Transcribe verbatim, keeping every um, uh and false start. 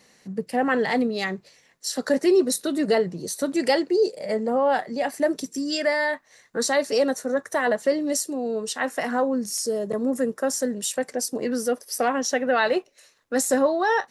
بالكلام عن الانمي يعني. بس فكرتني باستوديو جلبي. استوديو جلبي اللي هو ليه افلام كتيره، مش عارف ايه. انا اتفرجت على فيلم اسمه مش عارفه هاولز ذا موفينج كاسل، مش فاكره اسمه ايه بالظبط بصراحه، مش هكدب عليك. بس هو